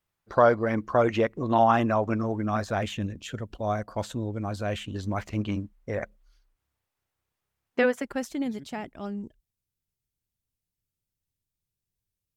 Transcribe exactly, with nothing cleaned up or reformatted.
program project line of an organisation. It should apply across an organisation is my thinking. Yeah. There was a question in the chat on